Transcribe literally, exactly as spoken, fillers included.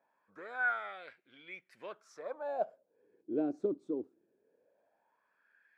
ולטוות צמח, לעשות סוף.